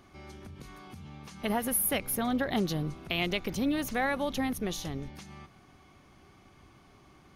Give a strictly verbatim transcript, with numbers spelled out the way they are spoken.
It has a six-cylinder engine and a continuous variable transmission.